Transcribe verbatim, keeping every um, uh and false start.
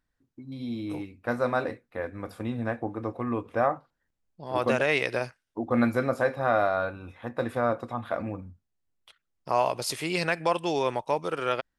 في كذا ملك مدفونين هناك والجو ده كله بتاع. اه ده وكنا رايق ده. وكنا نزلنا ساعتها الحتة اللي فيها توت عنخ آمون. اه بس في هناك برضو مقابر